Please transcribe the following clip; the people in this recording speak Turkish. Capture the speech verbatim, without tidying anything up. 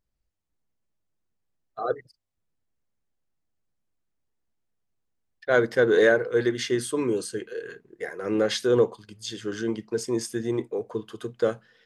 Abi tabii tabii, eğer öyle bir şey sunmuyorsa, e, yani anlaştığın okul, gidişi çocuğun gitmesini istediğin okul tutup da